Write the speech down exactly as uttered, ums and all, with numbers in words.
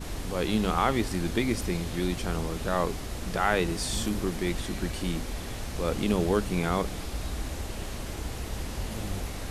But you know, obviously the biggest thing is really trying to work out. Diet is super big, super key. But you know, working out